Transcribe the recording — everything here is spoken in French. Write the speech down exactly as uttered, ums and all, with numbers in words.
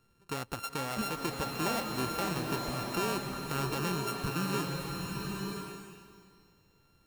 Et à cette époque-là, les femmes étaient plutôt dans un domaine privé.